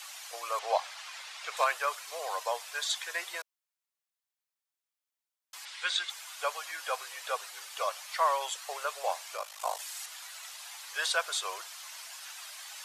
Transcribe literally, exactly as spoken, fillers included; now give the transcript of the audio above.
Au revoir. To find out more about this Canadian, visit w w w dot charles au revoir dot com. This episode